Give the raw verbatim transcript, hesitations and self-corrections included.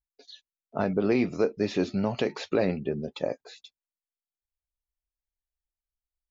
I believe that this is not explained in the text.